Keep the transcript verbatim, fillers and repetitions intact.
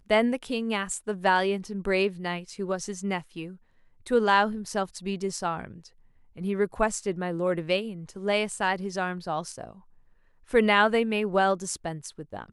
Then the king asked the valiant and brave knight, who was his nephew, to allow himself to be disarmed, and he requested my Lord Yvain to lay aside his arms also, for now they may well dispense with them.